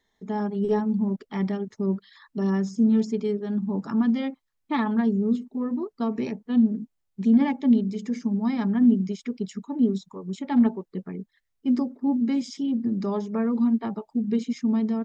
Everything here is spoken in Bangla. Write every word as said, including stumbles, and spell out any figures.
এটা ইয়াং হোক, অ্যাডাল্ট হোক বা সিনিয়র সিটিজেন হোক, আমাদের হ্যাঁ আমরা ইউজ করব, তবে একটা দিনের একটা নির্দিষ্ট সময় আমরা নির্দিষ্ট কিছুক্ষণ ইউজ করব, সেটা আমরা করতে পারি। কিন্তু খুব বেশি দশ বারো ঘন্টা বা খুব বেশি সময় দেওয়ার